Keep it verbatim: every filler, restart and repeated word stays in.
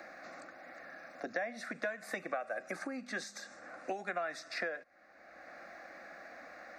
The danger is we don't think about that. If we just organise church